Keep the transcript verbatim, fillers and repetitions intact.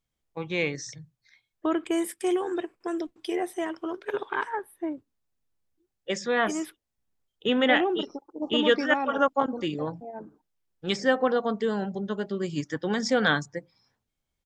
Oye, ese. Porque es que el hombre cuando quiere hacer algo, el hombre lo hace. Eso es así. Tienes, Y el mira, hombre y, tiene que y yo estoy de motivarlo acuerdo cuando él quiere contigo. hacer algo. Yo estoy de acuerdo contigo en un punto que tú dijiste. Tú mencionaste